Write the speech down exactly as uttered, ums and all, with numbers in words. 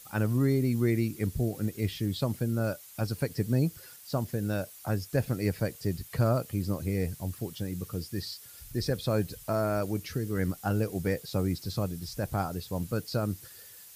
and a really, really important issue, something that has affected me, something that has definitely affected Kirk. He's not here, unfortunately, because this this episode uh, would trigger him a little bit, so he's decided to step out of this one. But um,